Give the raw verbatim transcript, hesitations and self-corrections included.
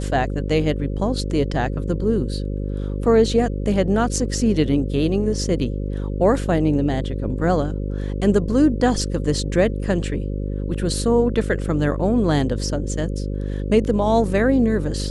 fact that they had repulsed the attack of the Blues, for as yet they had not succeeded in gaining the city or finding the magic umbrella, and the blue dusk of this dread country, which was so different from their own land of sunsets, made them all very nervous